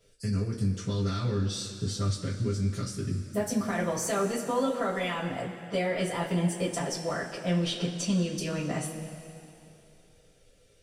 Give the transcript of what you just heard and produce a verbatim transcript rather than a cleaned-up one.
And then within twelve hours, the suspect was in custody. That's incredible. So this B O L O program, there is evidence it does work, and we should continue doing this.